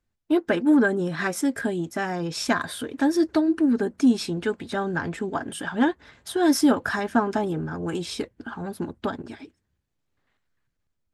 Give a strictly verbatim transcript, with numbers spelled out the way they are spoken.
因为北部的你还是可以在下水，但是东部的地形就比较难去玩水，好像虽然是有开放，但也蛮危险的，好像什么断崖。